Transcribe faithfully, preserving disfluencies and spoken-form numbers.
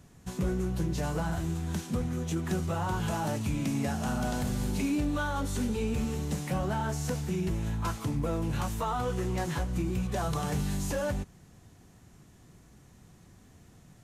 menuntun jalan menuju kebahagiaan. Di malam sunyi, kala sepi, aku menghafal dengan hati damai. Set